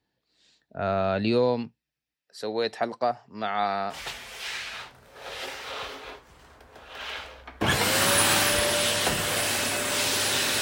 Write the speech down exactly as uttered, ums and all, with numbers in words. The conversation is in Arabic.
آه اليوم سويت حلقة مع